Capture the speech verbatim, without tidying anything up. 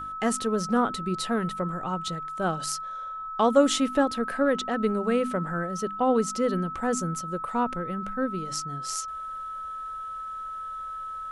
Esther was not to be turned from her object thus, although she felt her courage ebbing away from her as it always did in the presence of the Cropper imperviousness.